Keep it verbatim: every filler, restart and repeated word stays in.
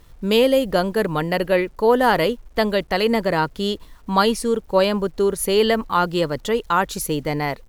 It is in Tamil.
மேலை கங்கர் மன்னர்கள் கோலாரைத் தங்கள் தலைநகராக்கி, மைசூர், கோயம்புத்தூர், சேலம் ஆகியவற்றை ஆட்சி செய்தனர்.